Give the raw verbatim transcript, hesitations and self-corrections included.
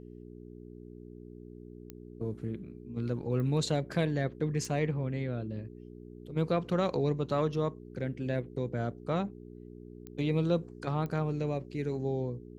तो फिर मतलब ऑलमोस्ट आपका लैपटॉप डिसाइड होने ही वाला है। तो मेरे को आप थोड़ा और बताओ, जो आप करंट लैपटॉप है आपका, तो ये मतलब कहाँ कहाँ मतलब आपकी रो- वो